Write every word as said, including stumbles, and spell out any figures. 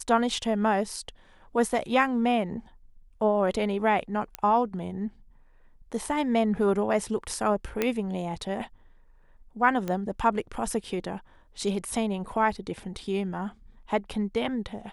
astonished her most was that young men, or at any rate not old men, the same men who had always looked so approvingly at her, one of them, the public prosecutor, she had seen in quite a different humour, had condemned her,